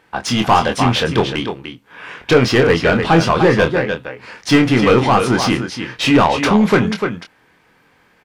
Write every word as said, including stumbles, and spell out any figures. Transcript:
激发的精神动力。政协委员潘晓燕认为，坚定文化自信需要充分